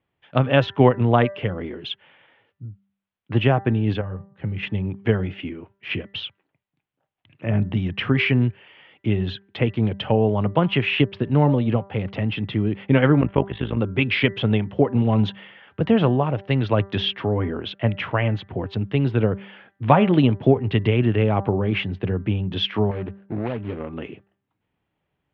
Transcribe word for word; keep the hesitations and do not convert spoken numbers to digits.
of escort and light carriers. The Japanese are commissioning very few ships. And the attrition is taking a toll on a bunch of ships that normally you don't pay attention to. You know, everyone focuses on the big ships and the important ones, but there's a lot of things like destroyers and transports and things that are vitally important to day-to-day operations that are being destroyed regularly.